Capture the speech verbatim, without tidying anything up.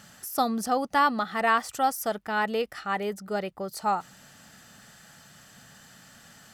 सम्झौता महाराष्ट्र सरकारले खारेज गरेको छ।